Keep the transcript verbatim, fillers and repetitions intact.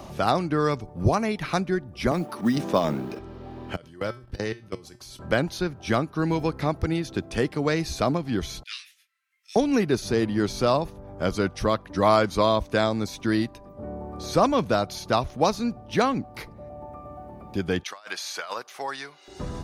founder of one eight hundred junk refund. Have you ever paid those expensive junk removal companies to take away some of your stuff? Only to say to yourself, as a truck drives off down the street, some of that stuff wasn't junk. Did they try to sell it for you?